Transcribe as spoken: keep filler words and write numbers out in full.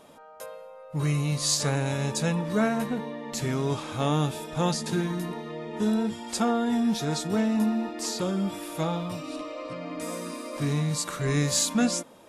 We sat and read till half past two. The time just went so fast. This Christmas